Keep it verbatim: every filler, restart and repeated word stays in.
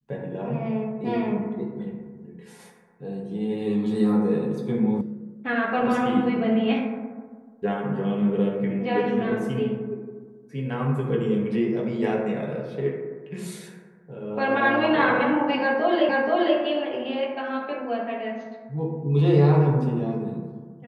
पहला एक एक मिनट, ये मुझे याद है, इस पे मूवी, हाँ परमाणु मूवी बनी है। जॉन जॉन अब्राहम की मूवी जॉन अब्राहम की, उसी नाम से बनी है, मुझे अभी याद नहीं आ रहा। शिट, परमाणु नाम है मूवी का तो, लेकर तो, लेकिन ये कहाँ पे हुआ था टेस्ट? वो मुझे याद है, मुझे याद है।